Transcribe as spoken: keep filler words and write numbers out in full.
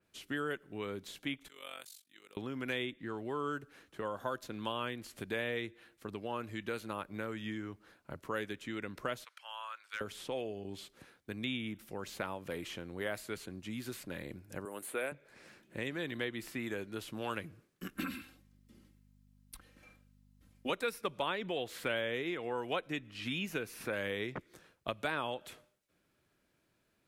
Spirit would speak to us. You would illuminate your word to our hearts and minds today. For the one who does not know you, I pray that you would impress upon their souls the need for salvation. We ask this in Jesus' name. Everyone said, amen. You may be seated this morning. What does the Bible say, or what did Jesus say about